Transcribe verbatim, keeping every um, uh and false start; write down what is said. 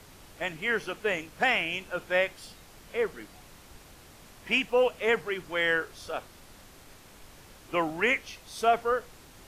And here's the thing, pain affects everyone. People everywhere suffer. The rich suffer,